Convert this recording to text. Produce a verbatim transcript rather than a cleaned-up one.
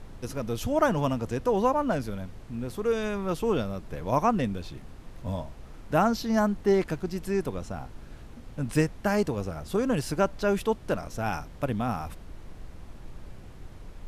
ですから将来の方なんか絶対収まらないんですよね。でそれはそうじゃなくて分かんないんだし、うん、で安心安定確実とかさ絶対とかさそういうのにすがっちゃう人ってのはさやっぱりまあ